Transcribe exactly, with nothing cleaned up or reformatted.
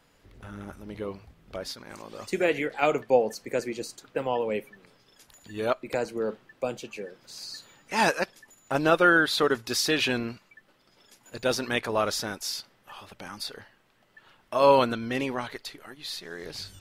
Uh, let me go buy some ammo, though. Too bad you're out of bolts because we just took them all away from you. Yep. Because we're a bunch of jerks. Yeah, that, another sort of decision that doesn't make a lot of sense. Oh, the bouncer. Oh, and the mini rocket, too. Are you serious?